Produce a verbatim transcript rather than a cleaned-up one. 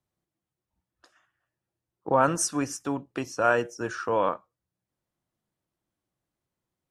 Once we stood beside the shore.